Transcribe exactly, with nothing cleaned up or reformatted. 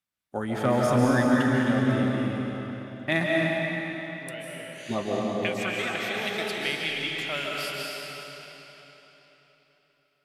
or you fell somewhere in between the eh level. And for me, I feel like it's maybe because